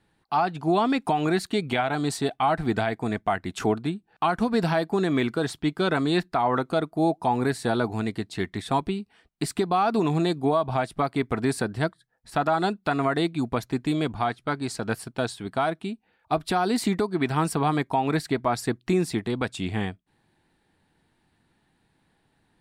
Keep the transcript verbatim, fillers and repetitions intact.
आज गोवा में कांग्रेस के ग्यारह में से आठ विधायकों ने पार्टी छोड़ दी। आठों विधायकों ने मिलकर स्पीकर रमेश तावड़कर को कांग्रेस से अलग होने की चिट्ठी सौंपी। इसके बाद उन्होंने गोवा भाजपा के प्रदेश अध्यक्ष सदानंद तनवड़े की उपस्थिति में भाजपा की सदस्यता स्वीकार की। अब चालीस सीटों की विधानसभा में कांग्रेस के पास सिर्फ तीन सीटें बची हैं।